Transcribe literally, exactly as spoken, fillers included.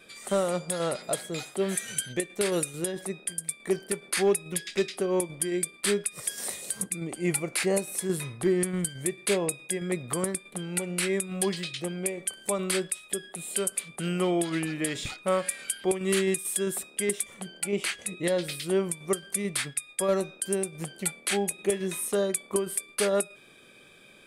Assustum, beto, zeste que te pode, beto, que e vertesses bem, beto, te me aguento, mani, muji, da me, quando tu se no lixo, põe-se queixo, queixo, e as vertido, para te de tipo, que já se costa.